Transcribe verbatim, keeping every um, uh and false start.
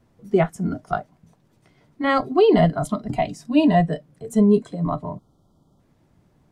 the atom look like? Now, we know that that's not the case. We know that it's a nuclear model.